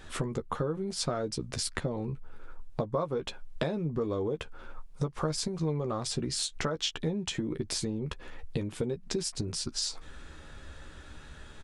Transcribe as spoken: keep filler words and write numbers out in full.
from the curving sides of this cone. Above it and below it, the pressing luminosity stretched into, it seemed, infinite distances.